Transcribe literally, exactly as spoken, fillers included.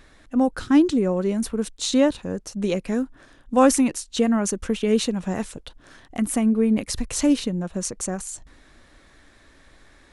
A more kindly audience would have cheered her to the echo, voicing its generous appreciation of her effort and sanguine expectation of her success.